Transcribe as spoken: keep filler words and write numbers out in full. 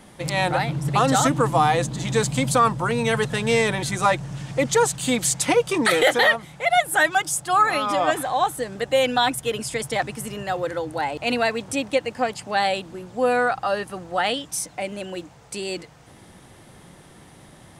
And right? unsupervised, job. She just keeps on bringing everything in, and she's like, it just keeps taking it. Um, it had so much storage. Oh. It was awesome. But then Mark's getting stressed out because he didn't know what it all weighed. Anyway, we did get the coach weighed. We were overweight, and then we did